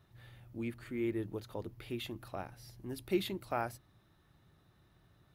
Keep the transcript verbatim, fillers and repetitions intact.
we've created what's called a patient class. And this patient class